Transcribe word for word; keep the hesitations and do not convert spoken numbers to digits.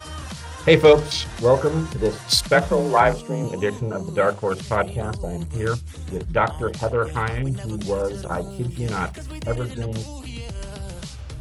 Hey folks, welcome to this special live stream edition of the Dark Horse Podcast. I am here with Doctor Heather Hine, who was, I kid you not, Evergreen